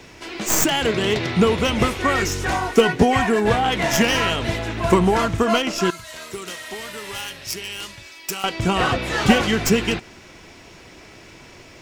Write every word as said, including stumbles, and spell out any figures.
Saturday, November first, the Border Ride Jam. For more information, go to border ride jam dot com. Get your ticket.